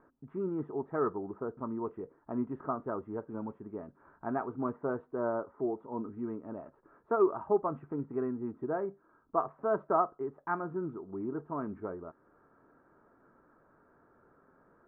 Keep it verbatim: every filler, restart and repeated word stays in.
genius or terrible the first time you watch it, and you just can't tell, so you have to go and watch it again. And that was my first uh, thoughts on viewing Annette. So, a whole bunch of things to get into today, but first up, it's Amazon's Wheel of Time trailer.